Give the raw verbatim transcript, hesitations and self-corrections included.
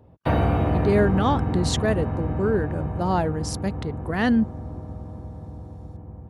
I dare not discredit the word of thy respected grand...